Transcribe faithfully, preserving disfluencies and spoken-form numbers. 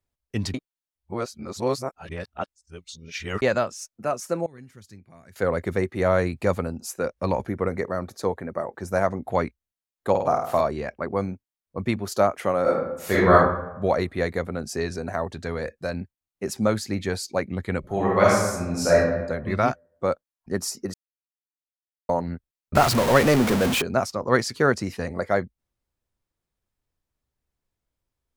into yeah, that's that's the more interesting part, I feel like, of A P I governance that a lot of people don't get around to talking about because they haven't quite got that far yet. Like when when people start trying to figure out what A P I governance is and how to do it, then it's mostly just like looking at pull requests and saying don't do that. But it's it's on that's not the right naming convention, that's not the right security thing. Like I